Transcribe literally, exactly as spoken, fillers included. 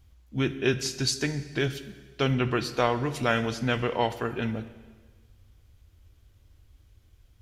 with its distinctive Thunderbird-style roofline was never offered in